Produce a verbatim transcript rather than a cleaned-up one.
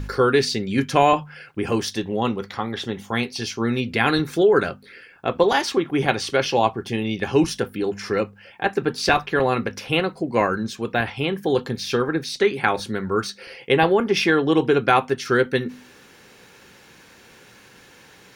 Curtis in Utah. We hosted one with Congressman Francis Rooney down in Florida. Uh, but last week we had a special opportunity to host a field trip at the South Carolina Botanical Gardens with a handful of conservative State House members, and I wanted to share a little bit about the trip and